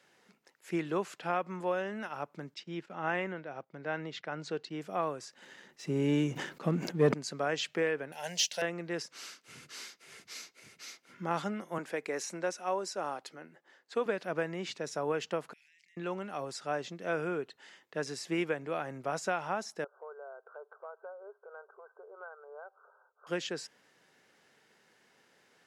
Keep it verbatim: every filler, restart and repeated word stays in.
viel Luft haben wollen, atmen tief ein und atmen dann nicht ganz so tief aus. Sie kommen, werden zum Beispiel, wenn anstrengend ist, machen und vergessen das Ausatmen. So wird aber nicht der Sauerstoffgehalt in den Lungen ausreichend erhöht. Das ist wie wenn du ein Wasser hast, der voller Dreckwasser ist, und dann tust du immer mehr frisches